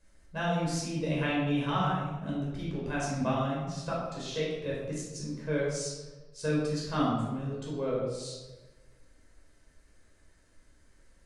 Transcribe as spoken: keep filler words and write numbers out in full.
Now you see they hang me high, and the people passing by stop to shake their fists and curse, so 'tis come from ill to worse.